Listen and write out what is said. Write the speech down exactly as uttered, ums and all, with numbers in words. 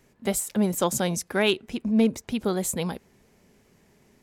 this, I mean, this all sounds great. Pe- maybe people listening might